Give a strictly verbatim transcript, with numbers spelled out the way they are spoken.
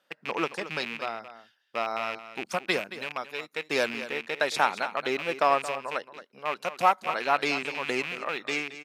nỗ lực hết mình và và cũng phát triển, nhưng mà cái cái tiền cái cái tài sản á, nó đến với con xong nó lại nó lại thất thoát, nó lại ra đi, xong nó đến nó lại đi.